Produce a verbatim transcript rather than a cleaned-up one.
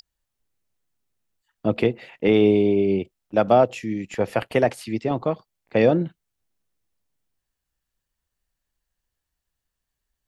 Ok. Et là-bas, tu, tu vas faire quelle activité encore, Cayon?